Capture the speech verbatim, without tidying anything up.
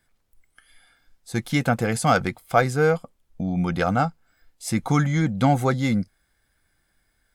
Ce qui est intéressant avec Pfizer ou Moderna, c'est qu'au lieu d'envoyer une